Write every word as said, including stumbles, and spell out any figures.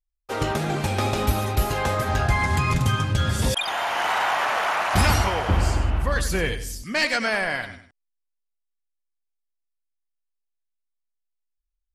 Knuckles versus Mega Man.